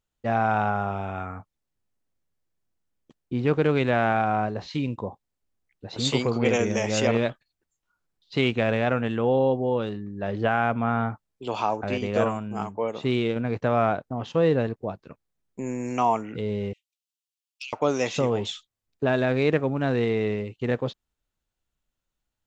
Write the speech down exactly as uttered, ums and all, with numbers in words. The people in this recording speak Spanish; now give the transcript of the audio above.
La, y yo creo que la, la cinco la La cinco fue cinco que muy era el épica. Que desierto. agrega- sí, que agregaron el lobo, el- la llama, Los autitos, me agregaron, acuerdo. sí, una que estaba, no, eso era del cuatro. No, Eh, ¿a cuál decís Zoe. vos? La, la que era como una de, que era cosa